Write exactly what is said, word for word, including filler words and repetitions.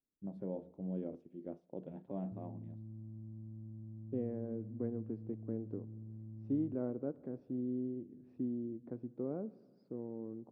No sé vos cómo diversificás o tenés todo en Estados Unidos. Eh, bueno, pues te cuento. Sí, la verdad, casi, sí, casi todas son